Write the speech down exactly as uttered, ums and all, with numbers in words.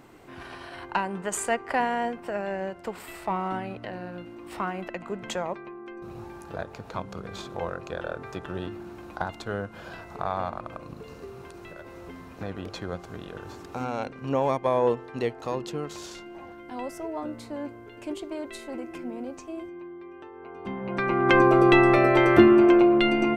And the second, uh, to find, uh, find a good job. Like accomplish or get a degree after um, maybe two or three years. Uh, know about their cultures. I also want to contribute to the community.